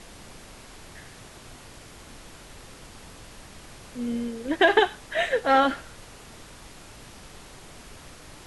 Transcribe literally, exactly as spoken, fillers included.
음. 아.